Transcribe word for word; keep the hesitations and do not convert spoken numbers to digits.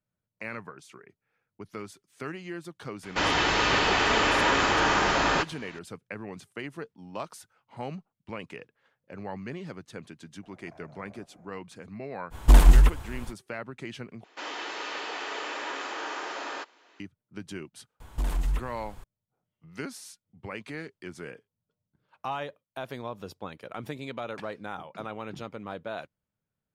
anniversary. With those thirty years of coziness, originators of everyone's favorite luxe home blanket. And while many have attempted to duplicate their blankets, robes, and more, Barefoot Dreams' fabrication and the dupes. Girl, this blanket is it. I effing love this blanket. I'm thinking about it right now, and I want to jump in my bed.